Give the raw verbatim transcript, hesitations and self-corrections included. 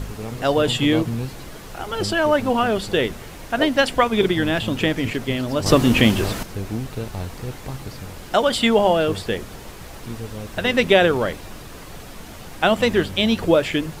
L S U. I'm going to say I like Ohio State. I think that's probably going to be your national championship game unless something changes. L S U, Ohio State. I think they got it right. I don't think there's any question